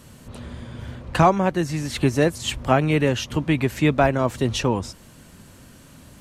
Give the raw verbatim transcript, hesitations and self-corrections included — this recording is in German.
Kaum hatte sie sich gesetzt, sprang ihr der struppige Vierbeiner auf den Schoß.